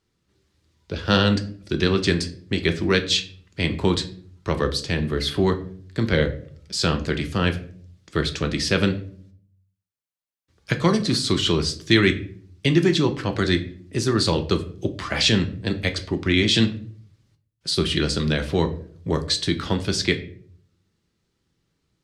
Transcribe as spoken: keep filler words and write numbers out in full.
The hand of the diligent maketh rich. End quote. Proverbs ten verse four. Compare Psalm thirty-five verse twenty-seven. According to socialist theory, individual property is the result of oppression and expropriation. Socialism, therefore, works to confiscate.